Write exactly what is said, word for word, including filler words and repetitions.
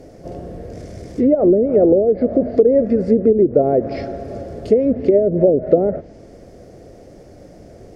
E além, é lógico, previsibilidade. Quem quer voltar